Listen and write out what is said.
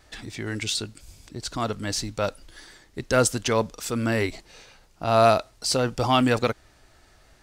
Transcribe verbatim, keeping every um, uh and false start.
if you're interested. It's kind of messy, but it does the job for me. Uh, so behind me I've got a